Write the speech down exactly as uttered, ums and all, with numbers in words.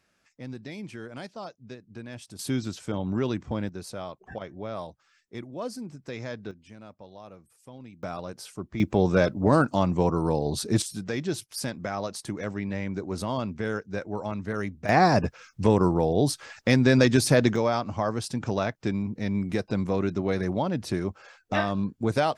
And the danger, and I thought that Dinesh D'Souza's film really pointed this out quite well. It wasn't that they had to gin up a lot of phony ballots for people that weren't on voter rolls. It's they just sent ballots to every name that was on very that were on very bad voter rolls, and then they just had to go out and harvest and collect and and get them voted the way they wanted to, um, without